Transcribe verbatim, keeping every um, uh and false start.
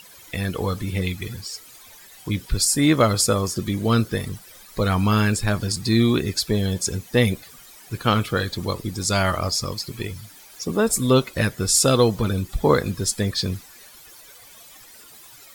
and or behaviors. We perceive ourselves to be one thing, but our minds have us do, experience, and think the contrary to what we desire ourselves to be. So let's look at the subtle but important distinction